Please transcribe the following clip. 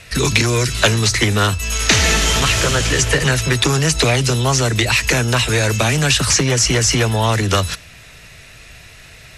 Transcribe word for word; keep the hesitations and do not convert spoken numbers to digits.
الأجور المسلمة. محكمة الاستئناف بتونس تعيد النظر بأحكام نحو أربعين شخصية سياسية معارضة